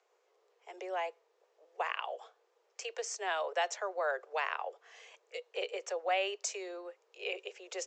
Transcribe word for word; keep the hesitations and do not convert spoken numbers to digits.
and be like, wow. Teepa Snow, that's her word, wow. It, it, it's a way to, if you just